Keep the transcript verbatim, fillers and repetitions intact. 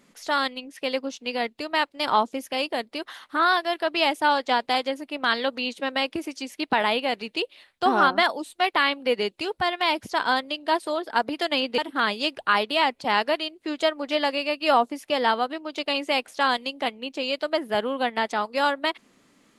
Extra earnings के लिए कुछ नहीं करती हूँ, मैं अपने ऑफिस का ही करती हूँ। हाँ, अगर कभी ऐसा हो जाता है जैसे कि मान लो बीच में मैं किसी चीज की पढ़ाई कर रही थी, तो हाँ हाँ। मैं उसमें टाइम दे देती हूँ, पर मैं एक्स्ट्रा अर्निंग का सोर्स अभी तो नहीं दे। पर हाँ, ये आइडिया अच्छा है। अगर इन फ्यूचर मुझे लगेगा कि ऑफिस के अलावा भी मुझे कहीं से एक्स्ट्रा अर्निंग करनी चाहिए, तो मैं जरूर करना चाहूंगी। और मैं